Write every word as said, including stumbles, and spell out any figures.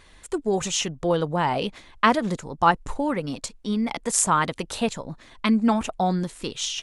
The water should boil away, add a little by pouring it in at the side of the kettle and not on the fish.